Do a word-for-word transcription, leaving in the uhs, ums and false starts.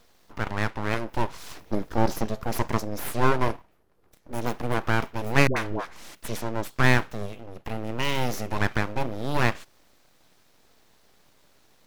parlato anche nel corso di questa trasmissione. Nella prima parte dell'anno ci sono stati i primi mesi della pandemia,